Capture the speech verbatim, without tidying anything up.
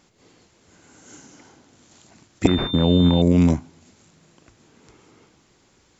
песня уно уно